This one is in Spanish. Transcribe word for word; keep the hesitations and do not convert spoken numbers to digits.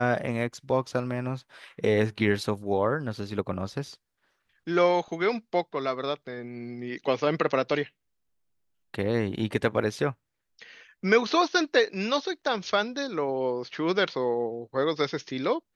en Xbox al menos es Gears of War, no sé si lo conoces. Lo jugué un poco, la verdad, en mi- cuando estaba en preparatoria. Ok, ¿y qué te pareció? Me gustó bastante. No soy tan fan de los shooters o juegos de ese estilo,